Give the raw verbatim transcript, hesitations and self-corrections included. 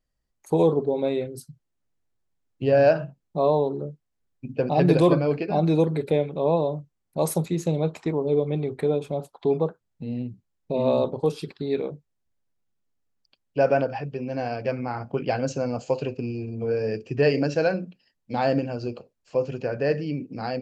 فوق ال أربعمية مثلا. ياه. اه والله. انت بتحب عندي الافلام درج قوي كده؟ عندي درج كامل، اه. اصلا في سينمات كتير قريبه مني وكده عشان أنا في اكتوبر، امم. امم. فبخش كتير آه. لا بقى، انا بحب ان انا اجمع كل، يعني مثلا انا في فتره الابتدائي مثلا معايا منها ذكرى، فتره اعدادي معايا